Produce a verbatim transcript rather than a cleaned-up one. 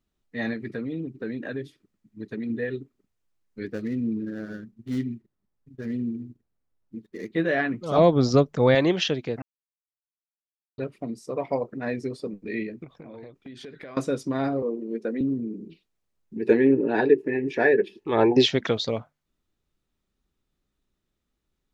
يعني فيتامين، فيتامين ألف، فيتامين د، فيتامين آه، ج، فيتامين كده يعني، اه صح؟ بالظبط، هو يعني ايه مش شركات؟ لا أفهم الصراحة هو كان عايز يوصل لإيه يعني. أو في شركة مثلا اسمها فيتامين، فيتامين ألف يعني، مش عارف. ما عنديش فكرة بصراحة.